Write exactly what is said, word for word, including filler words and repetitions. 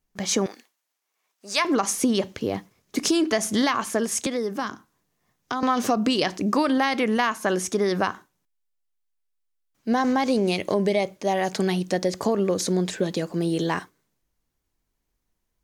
person. Jävla C P. Du kan inte ens läsa eller skriva. Analfabet. Gå och lär dig läsa eller skriva. Mamma ringer och berättar att hon har hittat ett kollo som hon tror att jag kommer gilla.